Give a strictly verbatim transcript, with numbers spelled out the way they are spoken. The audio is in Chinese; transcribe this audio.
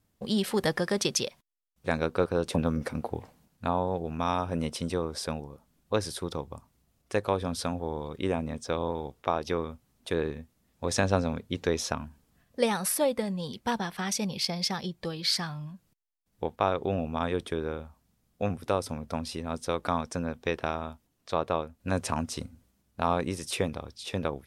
义父的哥哥姐姐。两个哥哥全都没看过，然后我妈很年轻就生我，二十出头吧。在高雄生活一两年之后，我爸就觉得我身上怎么一堆伤。两岁的你，爸爸发现你身上一堆伤。我爸问我妈，又觉得问不到什么东西，然后之后刚好真的被他抓到那场景，然后一直劝导劝导我